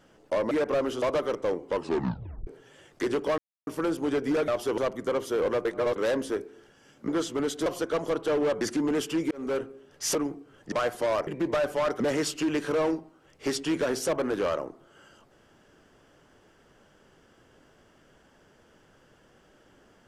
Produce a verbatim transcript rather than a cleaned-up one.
और मैं prime minister वादा करता हूं कि जो कॉन्फिडेंस मुझे दिया गया आपसे आपकी तरफ से और रैम से, मिनिस्टर से कम खर्चा हुआ इसकी मिनिस्ट्री के अंदर सर बाय फार भी बाय फार मैं हिस्ट्री लिख रहा हूं, हिस्ट्री का हिस्सा बनने जा रहा हूं।